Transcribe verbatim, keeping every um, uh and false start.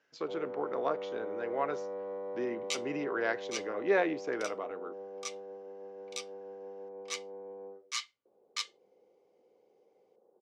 such an important election, and they want us, the immediate reaction to go, yeah, you say that about every.